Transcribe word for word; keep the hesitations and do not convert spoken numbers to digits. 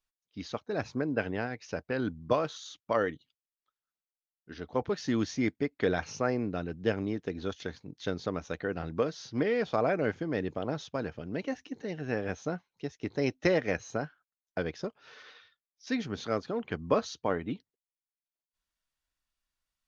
qui sortait la semaine dernière qui s'appelle Boss Party. Je crois pas que c'est aussi épique que la scène dans le dernier Texas Chain- Chainsaw Massacre dans le boss, mais ça a l'air d'un film indépendant super le fun. Mais qu'est-ce qui est intéressant? Qu'est-ce qui est intéressant avec ça? C'est que je me suis rendu compte que Boss Party,